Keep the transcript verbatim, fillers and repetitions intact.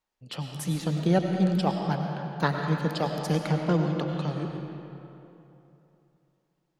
從自信嘅一篇作文，但佢嘅作者卻不會讀佢